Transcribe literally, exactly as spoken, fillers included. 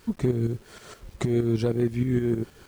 que, que j'avais vu